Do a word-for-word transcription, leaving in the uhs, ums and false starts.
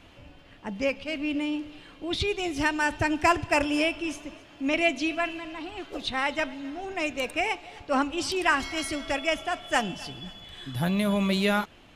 और देखे भी नहीं। उसी दिन से हम संकल्प कर लिए कि मेरे जीवन में नहीं कुछ है, जब मुंह नहीं देखे तो हम इसी रास्ते से उतर गए, सत्संग से। धन्य हो मैया।